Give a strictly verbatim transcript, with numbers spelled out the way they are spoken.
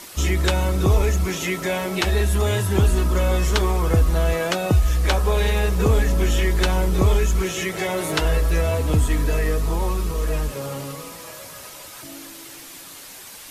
Сжигаем дождь, сжигаем, еле свои слезы прошу, родная. Капает дождь, сжигаем дождь, сжигаем, знай ты одно, всегда я буду рядом.